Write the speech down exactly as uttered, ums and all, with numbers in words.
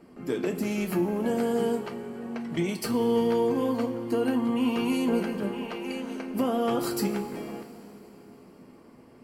دل دیوونه بی تو داره میمیره وقتی